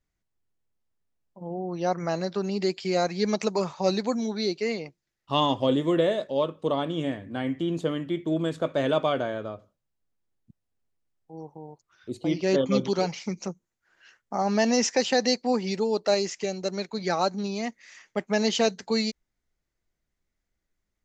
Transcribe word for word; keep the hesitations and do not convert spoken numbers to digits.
ओ यार, मैंने तो नहीं देखी यार ये, मतलब हॉलीवुड मूवी है क्या ये? हाँ हॉलीवुड है और पुरानी है, नाइनटीन सेवेंटी टू में इसका पहला पार्ट आया था। ओहो। इसकी भाई क्या इतनी ट्रेलॉजी है। पुरानी तो। हाँ, मैंने इसका शायद एक वो हीरो होता है इसके अंदर, मेरे को याद नहीं है। बट मैंने शायद कोई